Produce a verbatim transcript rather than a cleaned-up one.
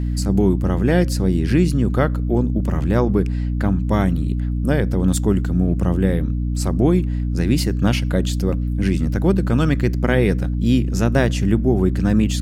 собой управлять, своей жизнью, как он управлял бы компанией. От этого, насколько мы управляем собой, зависит наше качество жизни. Так вот, экономика – это про это. И задача любого экономического